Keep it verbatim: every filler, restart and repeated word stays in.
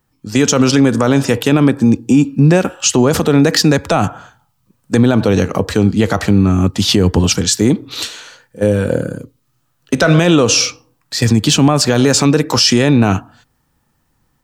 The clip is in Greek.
Δύο Champions League με τη Βαλένθια και ένα με την Ίντερ στο UEFA το ενενήντα έξι ενενήντα επτά. Δεν μιλάμε τώρα για, όποιον, για κάποιον τυχαίο ποδοσφαιριστή. Ε, ήταν μέλος της εθνικής ομάδας Γαλλίας Under είκοσι ένα